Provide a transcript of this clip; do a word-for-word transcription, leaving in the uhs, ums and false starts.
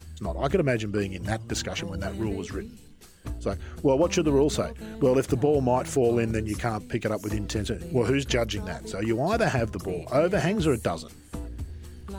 It's not. I could imagine being in that discussion when that rule was written. It's like, well, what should the rule say? Well, if the ball might fall in, then you can't pick it up within ten seconds. Well, who's judging that? So you either have the ball overhangs or it doesn't.